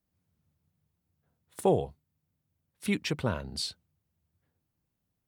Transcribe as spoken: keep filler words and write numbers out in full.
four. Future plans.